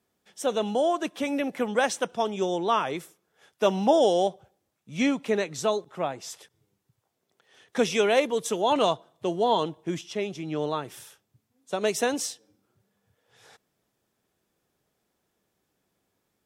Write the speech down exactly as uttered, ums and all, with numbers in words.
So the more the kingdom can rest upon your life, the more you can exalt Christ. Because you're able to honor the one who's changing your life. Does that make sense?